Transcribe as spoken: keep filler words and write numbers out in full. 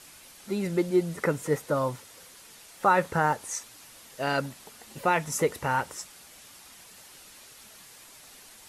these minions consist of five parts, um, five to six parts,